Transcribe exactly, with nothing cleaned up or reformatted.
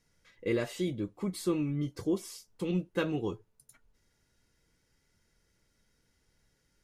Et la fille de Koutsomitros tombe amoureux.